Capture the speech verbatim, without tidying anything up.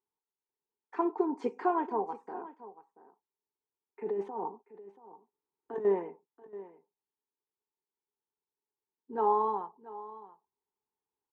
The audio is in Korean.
칸쿤 직항을 타고 갔어요. 그래서 그래서 네. 네. 나 나